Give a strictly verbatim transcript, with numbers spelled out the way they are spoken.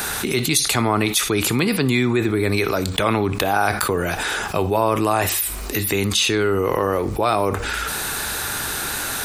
It used to come on each week, and we never knew whether we were going to get like Donald Duck or a, a wildlife adventure or a wild